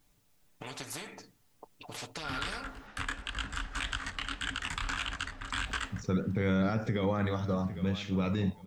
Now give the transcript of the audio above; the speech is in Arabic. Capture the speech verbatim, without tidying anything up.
نقطة زيت وتحطها عليها. سل- انت قاعد تجوعني واحده واحده، ماشي وبعدين؟